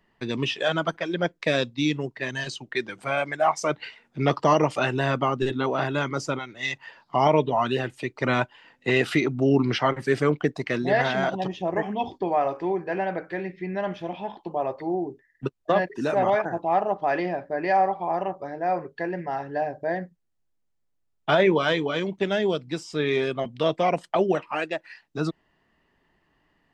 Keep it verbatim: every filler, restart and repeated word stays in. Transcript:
حاجة، مش انا بكلمك كدين وكناس وكده. فمن احسن انك تعرف اهلها، بعد لو اهلها مثلا ايه عرضوا عليها الفكرة، إيه في قبول مش عارف ايه، فيمكن ماشي، ما تكلمها احنا مش هنروح تقول- نخطب على طول، ده اللي انا بتكلم فيه، ان انا مش هروح اخطب على طول. انا بالظبط. لا لسه رايح معاك. اتعرف عليها، فليه اروح اعرف اهلها ونتكلم مع اهلها؟ فاهم؟ ايوه ايوه يمكن، ايوه تقص نبضها، تعرف اول حاجة لازم